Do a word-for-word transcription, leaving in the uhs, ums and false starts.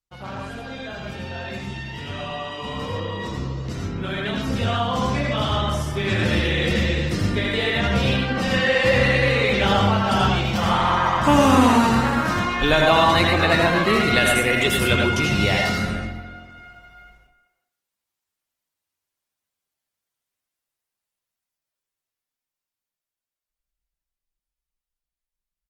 La donna è come la candela, si regge sulla bugia.